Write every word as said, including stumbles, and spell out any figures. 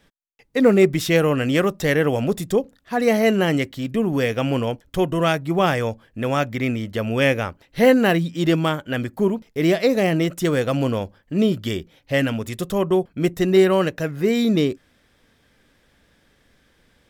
Ĩno nĩ mbica ĩronania rũtere rwa mũtitũ harĩa hena nyeki nduru wega mũno tondũ rangi wayo nĩ wa ngirini njamu wega. Hena irĩma na mĩkuru ĩrĩa ĩgayanĩtie wega mũno. Ningĩ hena mũtitũ tondũ mĩtĩ nĩ ĩroneka thĩinĩ.